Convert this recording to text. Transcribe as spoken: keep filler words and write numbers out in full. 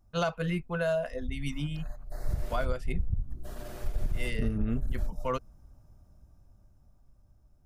la película, el D V D o algo así. Eh, uh-huh. Yo por, por